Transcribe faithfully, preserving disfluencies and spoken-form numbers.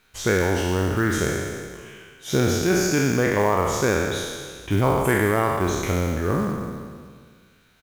sales were increasing. Since this didn't make a lot of sense, to help figure out this conundrum,